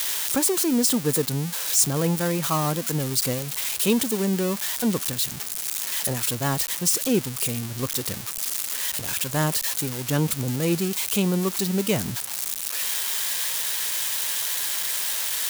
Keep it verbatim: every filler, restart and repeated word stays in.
Presently Mister Witherden, smelling very hard at the nosegay, came to the window and looked at him. And after that Mister Abel came and looked at him. And after that the old gentleman lady came and looked at him again.